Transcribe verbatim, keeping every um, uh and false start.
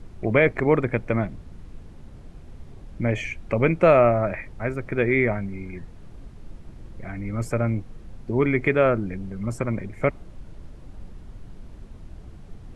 وباقي الكيبورد كانت تمام. ماشي. طب انت عايزك كده ايه يعني، يعني مثلا تقول لي كده ال- ال- مثلا الفرق.